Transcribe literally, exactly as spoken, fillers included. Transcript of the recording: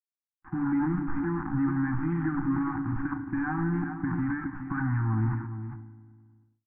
Fu l'inizio di un esilio durato sette anni per i re spagnoli.